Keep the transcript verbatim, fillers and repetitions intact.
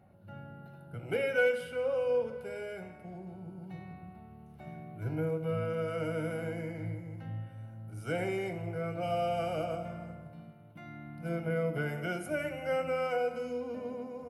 que me deixou o tempo de meu bem desenganar, de meu bem desenganado.